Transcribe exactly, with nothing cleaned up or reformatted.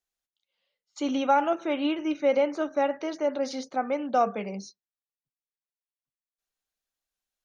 Se li van oferir diferents ofertes d'enregistrament d'òperes.